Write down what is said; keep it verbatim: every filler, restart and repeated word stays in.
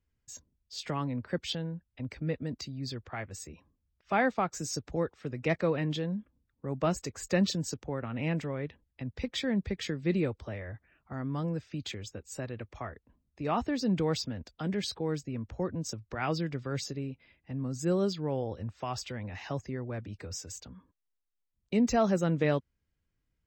strong encryption, and commitment to user privacy. Firefox's support for the Gecko engine, robust extension support on Android, and picture-in-picture video player are among the features that set it apart. The author's endorsement underscores the importance of browser diversity and Mozilla's role in fostering a healthier web ecosystem. Intel has unveiled